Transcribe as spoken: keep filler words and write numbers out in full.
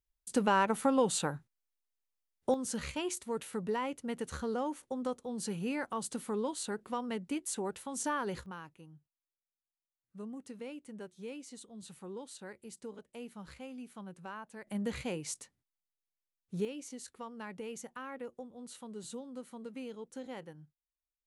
de ware Verlosser. Onze geest wordt verblijd met het geloof omdat onze Heer als de Verlosser kwam met dit soort van zaligmaking. We moeten weten dat Jezus onze Verlosser is door het evangelie van het water en de geest. Jezus kwam naar deze aarde om ons van de zonde van de wereld te redden.